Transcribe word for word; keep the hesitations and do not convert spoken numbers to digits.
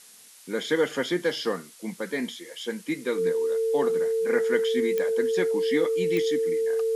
Les seves facetes són competència, sentit del deure, ordre, reflexivitat, execució i disciplina.